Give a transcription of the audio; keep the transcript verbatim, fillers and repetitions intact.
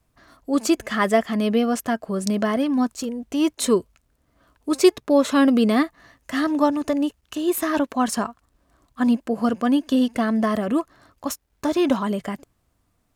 उचित खाजा खाने व्यवस्था खोज्नेबारे म चिन्तित छु। उचित पोषणबिना काम गर्नु त निकै साह्रो पर्छ अनि पोहोर पनि केही कामदारहरू कस्तरी ढलेका थिए।